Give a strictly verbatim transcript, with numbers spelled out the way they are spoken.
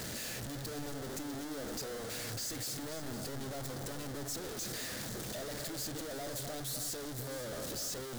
You turn on the T V at uh, six p m and turn it off at ten and that's it. Electricity a lot of times to save, uh, save